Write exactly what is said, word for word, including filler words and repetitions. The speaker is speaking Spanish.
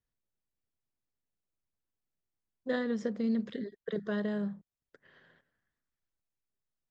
Claro, o sea, te viene pre- preparado.